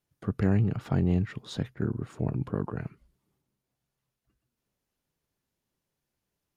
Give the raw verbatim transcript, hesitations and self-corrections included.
Preparing a financial sector reform program.